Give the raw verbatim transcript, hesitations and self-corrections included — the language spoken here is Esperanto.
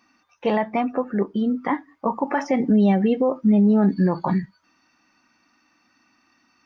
ke la tempo fluinta okupas en mia vivo neniun lokon.